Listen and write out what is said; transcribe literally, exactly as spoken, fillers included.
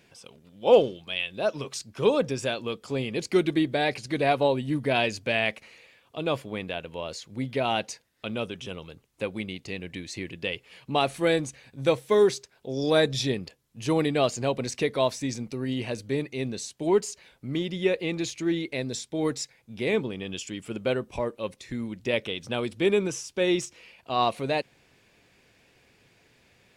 I said, whoa, man, that looks good. Does that look clean? It's good to be back. It's good to have all of you guys back. Enough wind out of us. We got another gentleman that we need to introduce here today. My friends, the first legend joining us and helping us kick off season three has been in the sports media industry and the sports gambling industry for the better part of two decades. Now, he's been in the space uh, for that